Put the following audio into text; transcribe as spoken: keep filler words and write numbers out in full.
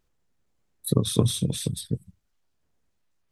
そうそうそうそうそう。